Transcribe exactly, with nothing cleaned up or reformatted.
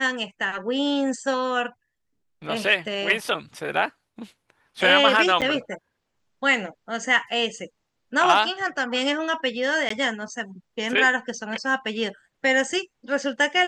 está Windsor. No este... sé, Windsor, ¿será? Suena eh, más a ¿viste, nombre. ¿Viste? Bueno, o sea, ese. No, ah. Buckingham también es un apellido de allá, no sé, bien sí. raros que son esos apellidos. Pero sí, resulta que